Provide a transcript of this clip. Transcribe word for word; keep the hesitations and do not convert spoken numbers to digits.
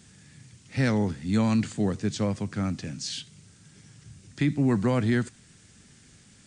Hell yawned forth its awful contents. People were brought here